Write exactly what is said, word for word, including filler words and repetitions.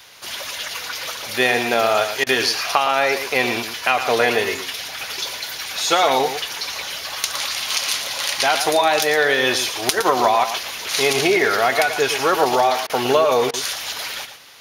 then uh, it is high in alkalinity. So that's why there is river rock in here. I got this river rock from Lowe's.